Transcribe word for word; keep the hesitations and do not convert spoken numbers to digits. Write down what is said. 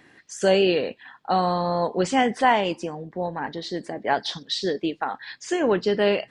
所以呃，我现在在吉隆坡嘛，就是在比较城市的地方，所以我觉得